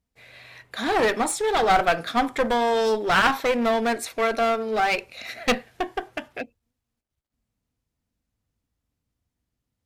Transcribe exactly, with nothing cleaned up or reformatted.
God, it must have been a lot of uncomfortable laughing moments for them. Like,